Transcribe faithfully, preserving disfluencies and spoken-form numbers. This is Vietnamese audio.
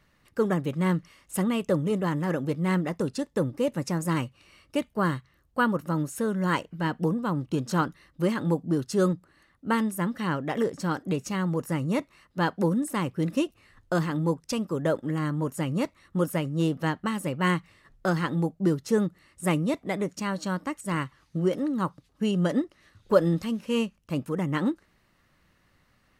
Công đoàn Việt Nam, sáng nay Tổng Liên đoàn Lao động Việt Nam đã tổ chức tổng kết và trao giải. Kết quả, qua một vòng sơ loại và bốn vòng tuyển chọn với hạng mục biểu chương, ban giám khảo đã lựa chọn để trao một giải nhất và bốn giải khuyến khích. Ở hạng mục tranh cổ động là một giải nhất, một giải nhì và ba giải ba. Ở hạng mục biểu chương, giải nhất đã được trao cho tác giả Nguyễn Ngọc Huy Mẫn, quận Thanh Khê, thành phố Đà Nẵng.